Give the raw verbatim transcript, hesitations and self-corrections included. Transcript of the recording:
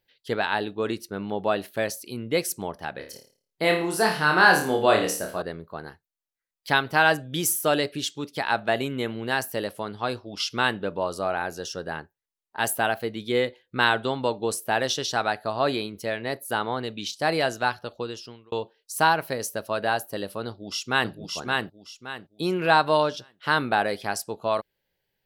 که به الگوریتم موبایل فرست ایندکس مرتبطه. امروزه همه از موبایل استفاده میکنن. کمتر از بیست سال پیش بود که اولین نمونه از تلفن‌های هوشمند به بازار عرضه شدن. از طرف دیگه مردم با گسترش شبکه‌های اینترنت زمان بیشتری از وقت خودشون رو صرف استفاده از تلفن هوشمند می‌کنن. این رواج هم برای کسب و کار